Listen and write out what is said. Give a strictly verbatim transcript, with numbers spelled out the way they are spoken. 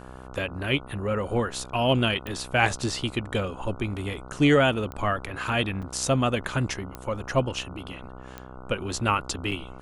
that night and rode a horse all night as fast as he could go, hoping to get clear out of the park and hide in some other country before the trouble should begin. But it was not to be.